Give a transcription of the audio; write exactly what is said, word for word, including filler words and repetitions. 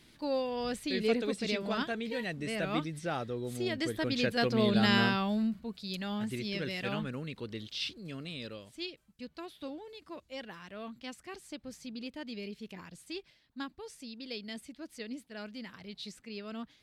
Sì, il fatto questi cinquanta milioni ha destabilizzato vero? comunque sì, ha destabilizzato il una, un pochino. Addirittura sì, è vero. Il fenomeno unico del cigno nero. Sì, piuttosto unico e raro, che ha scarse possibilità di verificarsi, ma possibile in situazioni straordinarie, ci scrivono.